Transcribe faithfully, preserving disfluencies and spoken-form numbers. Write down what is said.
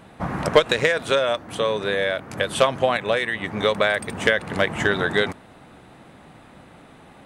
I put the heads up so that at some point later you can go back and check to make sure they're good.